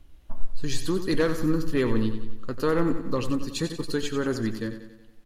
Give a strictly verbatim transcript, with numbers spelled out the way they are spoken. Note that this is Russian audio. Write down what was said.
Существует и ряд основных требований, которым должно отвечать устойчивое развитие.